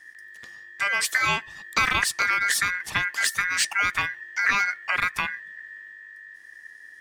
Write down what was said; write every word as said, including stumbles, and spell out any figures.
Gero osteo, erraz erori zen frankisten eskuetan, egun horretan.